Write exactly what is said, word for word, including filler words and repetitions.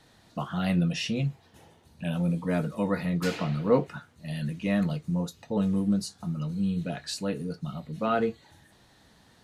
behind the machine. And I'm going to grab an overhand grip on the rope. And again, like most pulling movements, I'm going to lean back slightly with my upper body.